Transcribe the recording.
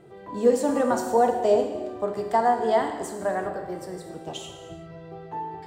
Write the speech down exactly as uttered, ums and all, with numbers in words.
Y hoy sonrío más fuerte porque cada día es un regalo que pienso disfrutar.